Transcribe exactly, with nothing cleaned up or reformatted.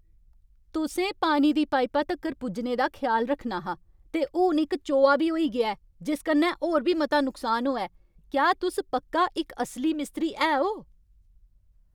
तुसें पानी दी पाइपा तक्कर पुज्जने दा ख्याल रक्खना हा, ते हून इक चोआऽ बी होई गेआ ऐ जिस कन्नै होर बी मता नुकसान होआ ऐ! क्या तुस पक्का इक असली मिस्त्री है ओ?